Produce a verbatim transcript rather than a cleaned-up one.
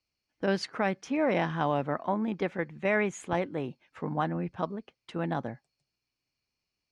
Those criteria, however, only differed very slightly from one republic to another.